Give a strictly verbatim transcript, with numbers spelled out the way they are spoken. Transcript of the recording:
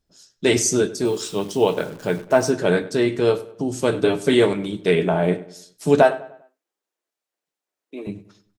类似就合作的，可但是可能这一个部分的费用你得来负担。嗯，